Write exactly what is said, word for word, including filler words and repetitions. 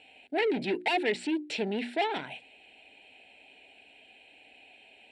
When did you ever see Timmy fly?